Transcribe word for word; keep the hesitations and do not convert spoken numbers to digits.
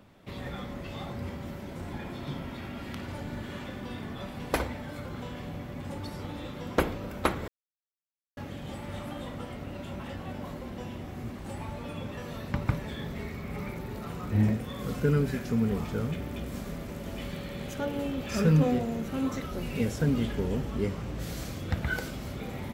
네. 어떤 음식 주문했죠? 선, 전통 선지, 선지국. 예, 선지국. 예.